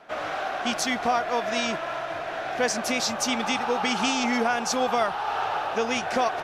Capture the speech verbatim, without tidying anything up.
He too part of the presentation team. Indeed, it will be he who hands over the League Cup.